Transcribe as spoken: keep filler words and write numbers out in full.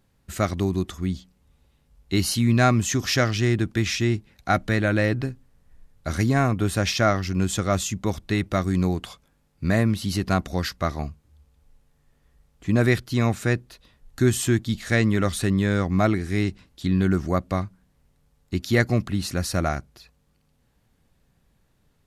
fardeau d'autrui. Et si une âme surchargée de péché appelle à l'aide, rien de sa charge ne sera supporté par une autre, même si c'est un proche parent. Tu n'avertis en fait que ceux qui craignent leur Seigneur malgré qu'ils ne le voient pas et qui accomplissent la salate.